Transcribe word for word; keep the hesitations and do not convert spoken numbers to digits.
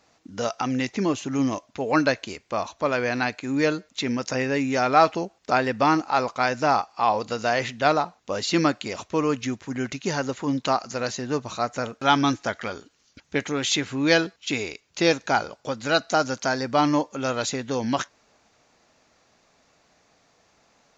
د امنیتي مسؤلینو په غونډه کې په خپل وینا کې ویل چې متحده ایالاتو طالبان القاعده او د داعش ډله په سیمه کې خپل جیوپولیټیکي هدفونو ته د رسیدو په خاطر رامنځته کړل. پټروشیف ویل چې تیر کال قدرت ته د طالبانو له رسیدو مخ